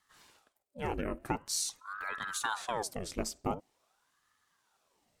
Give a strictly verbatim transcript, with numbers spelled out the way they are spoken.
Yeah, there are cuts. Finns there's less blood.